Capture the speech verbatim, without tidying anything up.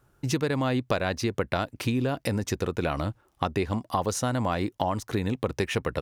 വാണിജ്യപരമായി പരാജയപ്പെട്ട ഖീല എന്ന ചിത്രത്തിലാണ് അദ്ദേഹം അവസാനമായി ഓൺ സ്ക്രീനിൽ പ്രത്യക്ഷപ്പെട്ടത്.